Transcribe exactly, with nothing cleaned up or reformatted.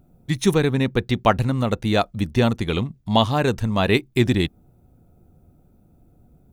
തിരിച്ചുവരവിനെപ്പറ്റി പഠനം നടത്തിയ വിദ്യാർത്ഥികളും മഹാരഥന്മാരെ എതിരേറ്റു